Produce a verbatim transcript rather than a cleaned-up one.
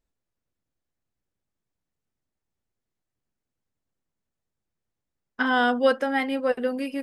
आ, वो तो मैं नहीं बोलूंगी